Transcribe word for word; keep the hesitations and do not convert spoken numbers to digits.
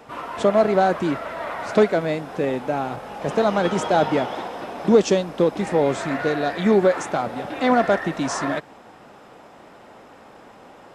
Sono arrivati stoicamente da Castellammare di Stabia duecento tifosi della Juve Stabia. È una partitissima.